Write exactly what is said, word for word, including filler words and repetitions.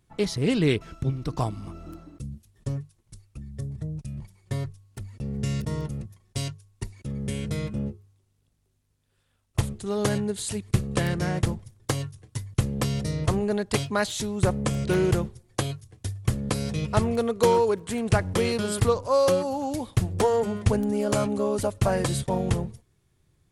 ese ele punto com. Off to the land of sleepy time I go. I'm gonna take my shoes up the door. I'm gonna go where dreams like rivers flow. Whoa, when the alarm goes off I just won't know